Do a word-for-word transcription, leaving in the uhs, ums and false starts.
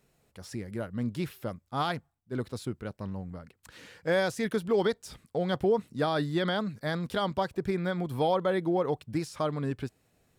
segrar. Men Giffen, nej, det luktar superettan lång väg. Eh, Cirkus Blåvitt, ånga på. Jajamän, en krampaktig pinne mot Varberg igår och disharmoni precis.